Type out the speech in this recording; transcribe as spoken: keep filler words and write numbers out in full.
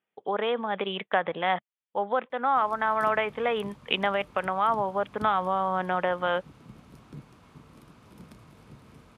ஒரே மாதிரி இருக்காதுல்ல. ஒவ்வொருத்தனும் அவன் அவனோட இதுல இன் இன்னோவேட் பண்ணுவான். ஒவ்வொருத்தனும் அவன் அவனோட வ